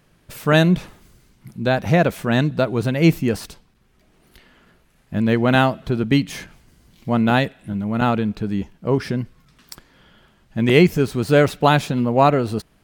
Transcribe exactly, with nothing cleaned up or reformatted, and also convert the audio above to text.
friend that had a friend that was an atheist. And they went out to the beach one night, and they went out into the ocean. And the atheist was there splashing in the water as a